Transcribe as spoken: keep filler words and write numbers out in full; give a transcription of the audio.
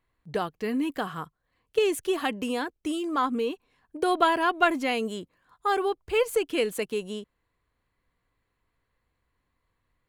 Doctor نے کہا کہ اس کی ہڈیاں تین ماہ میں دوبارہ بڑھ جائیں گی اور وہ پھر سے کھیل سکے گی۔